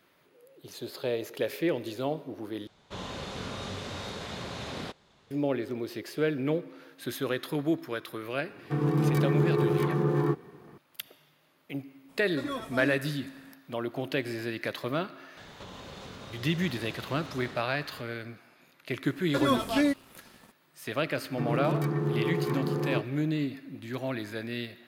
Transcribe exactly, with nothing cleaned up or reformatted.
Il se serait esclaffé en disant, vous pouvez lire, les homosexuels, non, ce serait trop beau pour être vrai, c'est à mourir de rire. Une telle maladie, dans le contexte des années quatre-vingts, du début des années quatre-vingts, pouvait paraître euh, quelque peu ironique. C'est vrai qu'à ce moment-là, les luttes identitaires menées durant les années